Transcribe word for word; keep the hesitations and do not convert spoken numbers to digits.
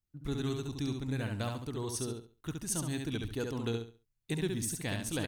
പ്രതിരോധ കുത്തിവയ്പ്പിന്റെ രണ്ടാമത്തെ ഡോസ് കൃത്യസമയത്ത് ലഭിക്കാത്തോണ്ട് എന്റെ വിസ ക്യാൻസലായി.